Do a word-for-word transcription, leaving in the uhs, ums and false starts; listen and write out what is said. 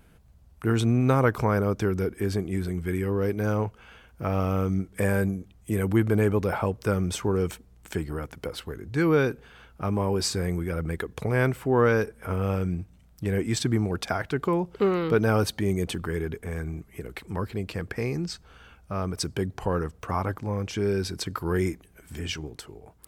There's not a client out there that isn't using video right now. Um, and, you know, we've been able to help them sort of figure out the best way to do it. I'm always saying we got to make a plan for it. Um, you know, it used to be more tactical, mm. but now it's being integrated in, you know, marketing campaigns. Um, it's a big part of product launches. It's a great visual tool.